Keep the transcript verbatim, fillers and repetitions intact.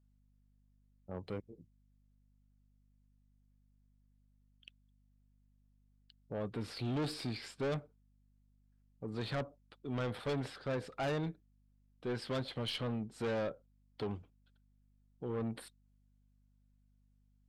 Aber boah, das Lustigste, also ich habe in meinem Freundeskreis einen, der ist manchmal schon sehr dumm. Und